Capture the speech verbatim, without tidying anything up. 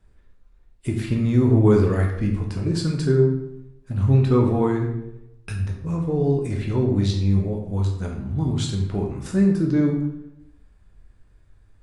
If he knew who were the right people to listen to and whom to avoid, and above all, if he always knew what was the most important thing to do,